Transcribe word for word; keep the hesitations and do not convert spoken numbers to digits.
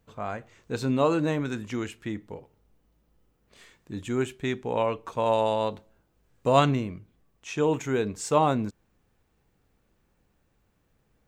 Okay? There's another name of the Jewish people. The Jewish people are called Banim, children, sons.